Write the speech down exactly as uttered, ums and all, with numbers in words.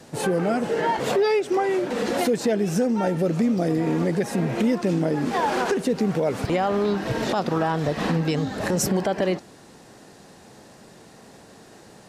Pensionar și aici mai socializăm, mai vorbim, mai ne găsim prieteni, mai trece timpul altfel. E al patrulea an de când vin, când sunt mutată.